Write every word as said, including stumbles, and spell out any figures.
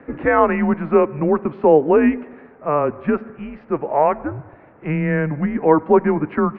County, which is up north of Salt Lake, uh, just east of Ogden, and we are plugged in with a church